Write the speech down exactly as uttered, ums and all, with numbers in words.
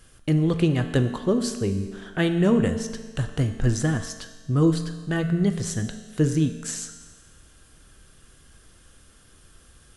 In looking at them closely, I noticed that they possessed most magnificent physiques.